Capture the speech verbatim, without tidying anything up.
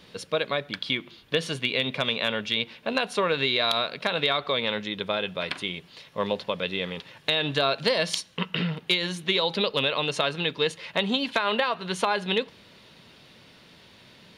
but it might be cute. This is the incoming energy, and that's sort of the uh, kind of the outgoing energy divided by d, or multiplied by d, I mean. And uh, this is the ultimate limit on the size of a nucleus, and he found out that the size of a nucleus